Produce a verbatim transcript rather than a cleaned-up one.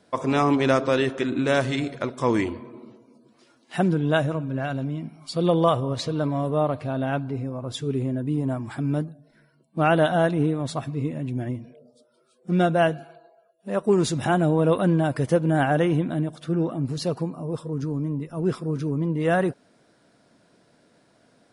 وفقناهم إلى طريق الله القويم. الحمد لله رب العالمين، صلى الله وسلم وبارك على عبده ورسوله نبينا محمد وعلى آله وصحبه أجمعين. أما بعد، فيقول سبحانه: ولو أنا كتبنا عليهم أن اقتلوا أنفسكم أو اخرجوا من, دي أو اخرجوا من دياركم